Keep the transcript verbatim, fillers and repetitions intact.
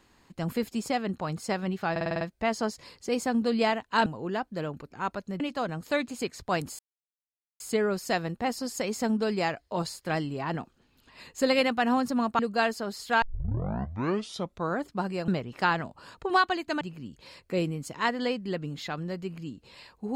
Ang fifty-seven point seven five pesos sa isang dolyar. Ang maulap, dalawampu't apat na nito ng thirty-six point zero seven pesos sa isang dolyar Australiano. Sa lagay ng panahon sa mga lugar sa Australia, sa Perth, bahagyang Amerikano, pumapalit naman degree. Kayanin sa Adelaide, labing siyam na degree.